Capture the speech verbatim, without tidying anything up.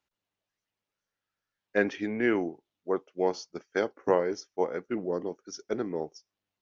And he knew what was the fair price for every one of his animals.